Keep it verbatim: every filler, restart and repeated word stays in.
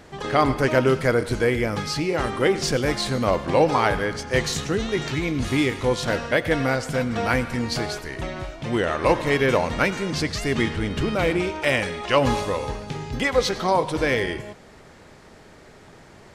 Come take a look at it today and see our great selection of low mileage, extremely clean vehicles at Beck and Masten nineteen sixty. We are located on nineteen sixty between two ninety and Jones Road. Give us a call today.